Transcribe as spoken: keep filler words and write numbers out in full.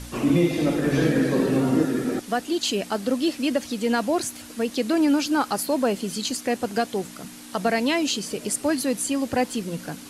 Имеется напряжение, собственно. В отличие от других видов единоборств, в айкидо не нужна особая физическая подготовка. Обороняющийся использует силу противника.